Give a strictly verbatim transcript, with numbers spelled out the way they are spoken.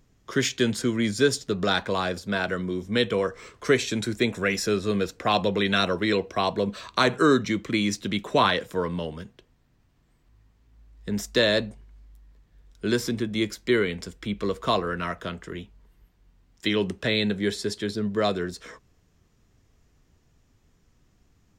Christians who resist the Black Lives Matter movement, or Christians who think racism is probably not a real problem, I'd urge you please to be quiet for a moment. Instead, listen to the experience of people of color in our country. Feel the pain of your sisters and brothers.